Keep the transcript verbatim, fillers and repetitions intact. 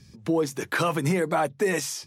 Boys, the Coven hear about this.